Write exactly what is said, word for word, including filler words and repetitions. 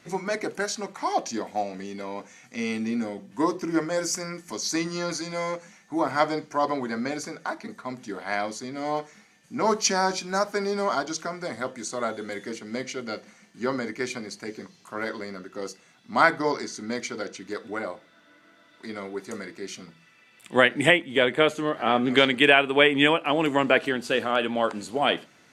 Even make a personal call to your home, you know, and, you know, go through your medicine. For seniors, you know, who are having problem with their medicine, I can come to your house, you know, no charge, nothing, you know. I just come there and help you sort out the medication, make sure that your medication is taken correctly, you know, because my goal is to make sure that you get well, you know, with your medication. Right. Hey, you got a customer? I'm going to get out of the way. And you know what? I want to run back here and say hi to Martin's wife.